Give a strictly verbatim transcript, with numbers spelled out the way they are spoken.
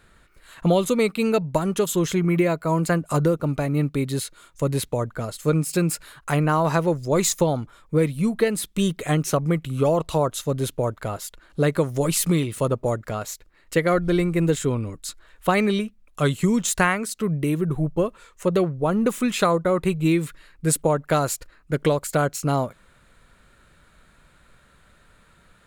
I'm also making a bunch of social media accounts and other companion pages for this podcast. For instance, I now have a voice form where you can speak and submit your thoughts for this podcast, like a voicemail for the podcast. Check out the link in the show notes. Finally, a huge thanks to David Hooper for the wonderful shout out he gave this podcast, The Clock Starts Now.